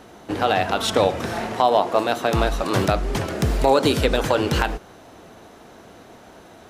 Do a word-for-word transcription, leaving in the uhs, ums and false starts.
เท่าไหร่ครับสโตรกพ่อบอกก็ไม่ค่อยไม่เหมือนแบบปกติเคเป็นคนพัด